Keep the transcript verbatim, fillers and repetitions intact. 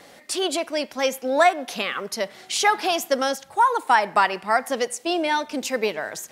strategically placed leg cam to showcase the most qualified body parts of its female contributors.